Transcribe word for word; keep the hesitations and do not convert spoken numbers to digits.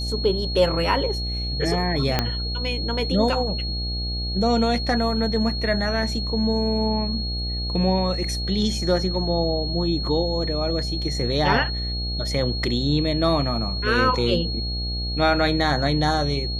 súper hiper reales. Eso Ah, no me, ya. no me, no me tinca No, mucho. no, no, esta no, no te muestra nada así como, como explícito, así como muy gore o algo así que se vea, ¿Ya? no sé, un crimen. No, no, no. Te, Ah, ok. te- no, no hay nada, no hay nada de,